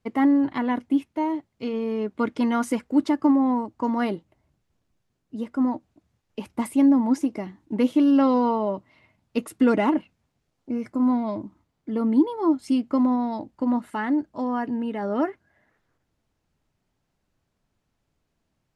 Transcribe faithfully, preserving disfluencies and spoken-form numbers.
respetan al artista eh, porque no se escucha como, como él. Y es como, está haciendo música, déjenlo explorar. Es como lo mínimo, sí, como, como fan o admirador.